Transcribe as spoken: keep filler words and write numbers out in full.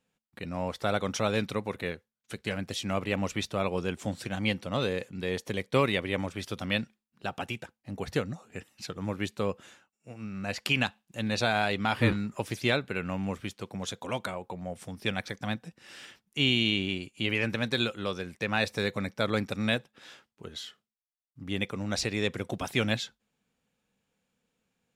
que no está la consola dentro, porque efectivamente si no habríamos visto algo del funcionamiento, ¿no? de, de este lector, y habríamos visto también la patita en cuestión, ¿no? Solo hemos visto una esquina en esa imagen mm. oficial, pero no hemos visto cómo se coloca o cómo funciona exactamente. Y, y evidentemente lo, lo del tema este de conectarlo a Internet, pues viene con una serie de preocupaciones